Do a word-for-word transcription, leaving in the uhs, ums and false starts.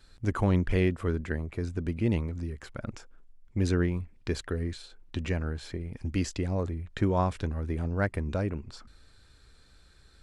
The coin paid for the drink is the beginning of the expense. Misery, disgrace, degeneracy, and bestiality too often are the unreckoned items.